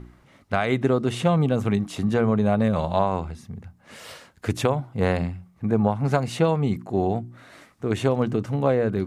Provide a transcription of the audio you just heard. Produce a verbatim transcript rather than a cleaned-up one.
나이 들어도 시험이라는 소리는 진절머리 나네요. 아우, 했습니다. 그쵸? 예. 근데 뭐 항상 시험이 있고 또 시험을 또 통과해야 되고